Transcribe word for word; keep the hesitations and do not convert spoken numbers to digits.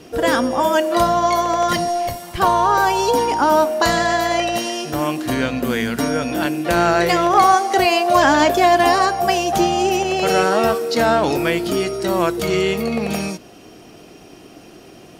พร่ำอ่อนวอนถอยออกไปน้องเคืองด้วยเรื่องอันใดน้องเกรงว่าจะรักไม่จริงรักเจ้าไม่คิดทอดทิ้ง